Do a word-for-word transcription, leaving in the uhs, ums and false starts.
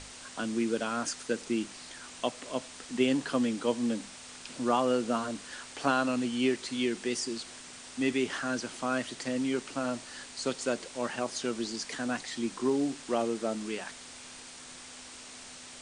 and we would ask that the up up the incoming government, rather than plan on a year-to-year basis, maybe has a five to ten year plan, such that our health services can actually grow rather than react.